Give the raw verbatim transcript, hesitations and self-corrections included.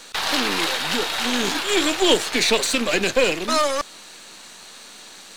Ich wurde geschossen, meine Herren.